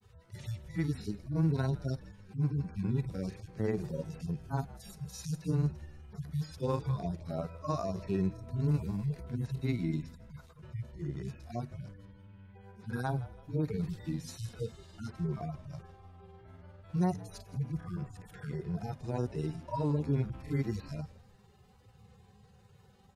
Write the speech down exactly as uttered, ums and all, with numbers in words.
Previously on Malta, moving in the coast very well in acts and sitting with historical iPad or outing depending on what capacity used for previous iPad. Now we're going to use Split Admiral iPad. Next, we can find to create an Apple I D or log in with the previous app.